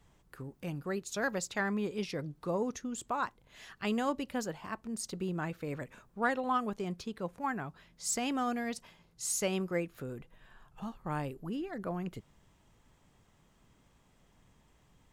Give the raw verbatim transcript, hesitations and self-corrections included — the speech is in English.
and great service, Terramia is your go-to spot. I know because it happens to be my favorite, right along with Antico Forno. Same owners, same great food. All right, we are going to